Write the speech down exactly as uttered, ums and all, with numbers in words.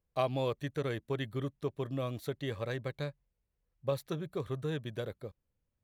ଆମ ଅତୀତର ଏପରି ଗୁରୁତ୍ୱପୂର୍ଣ୍ଣ ଅଂଶଟିଏ ହରାଇବାଟା ବାସ୍ତବିକ ହୃଦୟ ବିଦାରକ।